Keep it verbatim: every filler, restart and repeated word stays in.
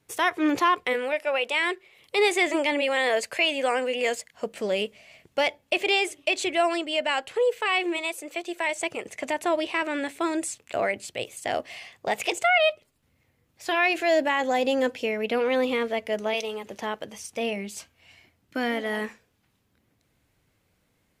start from the top and work our way down. And this isn't going to be one of those crazy long videos, hopefully. But if it is, it should only be about twenty-five minutes and fifty-five seconds, because that's all we have on the phone storage space. So let's get started. Sorry for the bad lighting up here. We don't really have that good lighting at the top of the stairs. But, uh...